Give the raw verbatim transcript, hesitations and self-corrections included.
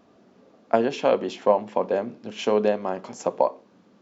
I just try to be strong for them to show them my support